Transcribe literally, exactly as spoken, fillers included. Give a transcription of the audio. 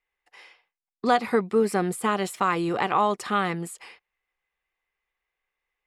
Let her bosom satisfy you at all times.